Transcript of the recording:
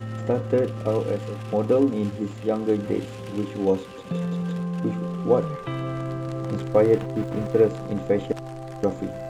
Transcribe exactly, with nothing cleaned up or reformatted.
started out as a model in his younger days, which was which what inspired his interest in fashion photography.